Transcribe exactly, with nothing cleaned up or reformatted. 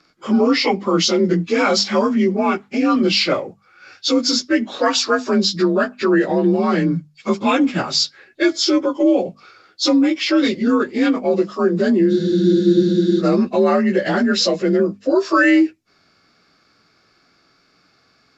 commercial person, the guest, however you want, and the show. So it's this big cross-reference directory online of podcasts. It's super cool. So make sure that you're in all the current venues, them allow you to add yourself in there for free.